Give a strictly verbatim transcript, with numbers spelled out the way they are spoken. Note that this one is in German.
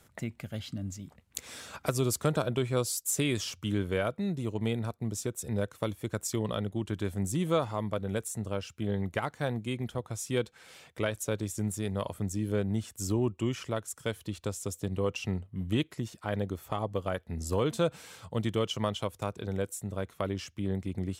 rechnen Sie? Also das könnte ein durchaus zähes Spiel werden. Die Rumänen hatten bis jetzt in der Qualifikation eine gute Defensive, haben bei den letzten drei Spielen gar kein Gegentor kassiert. Gleichzeitig sind sie in der Offensive nicht so durchschlagskräftig, dass das den Deutschen wirklich eine Gefahr bereiten sollte. Und die deutsche Mannschaft hat in den letzten drei Quali-Spielen gegen Liechtenstein